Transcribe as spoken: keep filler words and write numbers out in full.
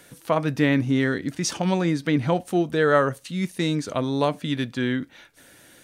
Father Dan here. If this homily has been helpful, there are a few things I'd love for you to do.